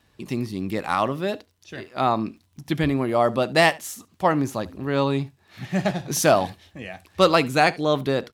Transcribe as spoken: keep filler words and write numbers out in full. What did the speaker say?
things you can get out of it. Sure. Um, depending where you are, but that's part of me is like, really? So. Yeah. But like Zach loved it.